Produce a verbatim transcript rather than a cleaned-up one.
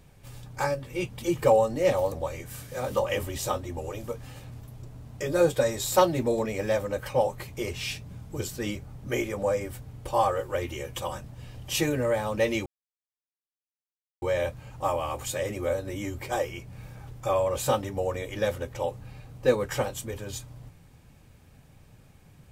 And he'd, he'd go on the air on the wave, uh, not every Sunday morning, but in those days, Sunday morning, eleven o'clock-ish, was the medium wave pirate radio time. Tune around anywhere, oh, I would say anywhere in the U K, uh, on a Sunday morning at eleven o'clock, there were transmitters